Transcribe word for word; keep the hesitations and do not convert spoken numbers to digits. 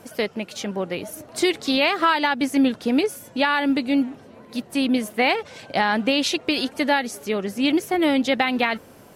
söyletmek için buradayız. Türkiye hala bizim ülkemiz. Yarın bir gün gittiğimizde değişik bir iktidar istiyoruz. yirmi sene önce ben geldim.